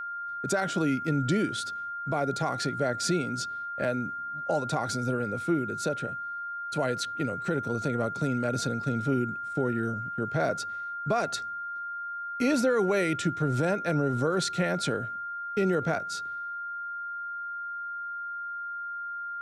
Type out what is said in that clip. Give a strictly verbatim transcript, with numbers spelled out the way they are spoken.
It's actually induced by the toxic vaccines and all the toxins that are in the food, et cetera. That's why it's, you know, critical to think about clean medicine and clean food for your, your pets. But is there a way to prevent and reverse cancer in your pets?